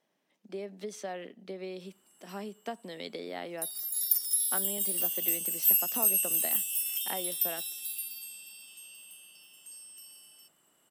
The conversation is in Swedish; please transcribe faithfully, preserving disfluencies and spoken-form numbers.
Det visar, det vi hitt, har hittat nu i dig är ju att anledningen till varför du inte vill släppa taget om det är ju för att